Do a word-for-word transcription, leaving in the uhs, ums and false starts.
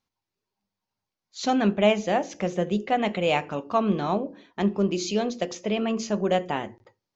Són empreses que es dediquen a crear quelcom nou en condicions d'extrema inseguretat.